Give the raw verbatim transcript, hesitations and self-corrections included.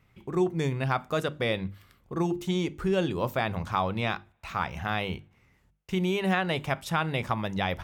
รูปหนึ่งนะครับก็จะเป็นรูปที่เพื่อนหรือว่าแฟนของเขาเนี่ยถ่ายให้ทีนี้นะฮะในแคปชั่นในคำบรรยาย